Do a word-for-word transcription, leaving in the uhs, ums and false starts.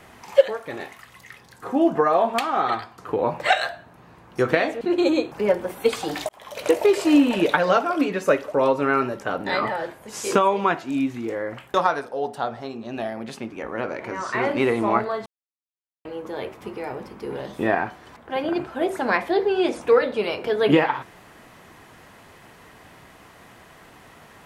pork in it. Cool, bro, huh? Cool. You okay? We have the fishy. The fishy. I love how he just like crawls around in the tub now. I know, it's the so much easier. Still have his old tub hanging in there, and we just need to get rid of it because he doesn't need it anymore. So much I need to like figure out what to do with. Yeah. But I need to put it somewhere. I feel like we need a storage unit because like. Yeah.